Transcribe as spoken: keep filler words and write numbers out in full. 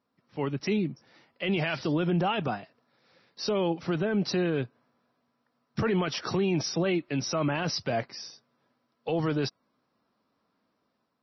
for the team, and you have to live and die by it. So for them to pretty much clean slate in some aspects over this